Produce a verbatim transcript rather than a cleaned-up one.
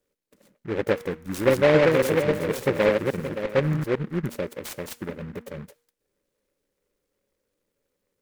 Ihre Tochter Gisela Walter und ihre Schwester Walter wurden ebenfalls als Schauspielerinnen bekannt.